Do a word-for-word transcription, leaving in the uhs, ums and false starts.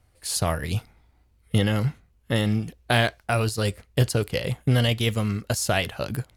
sorry, you know? And I, I was like, it's okay. And then I gave him a side hug.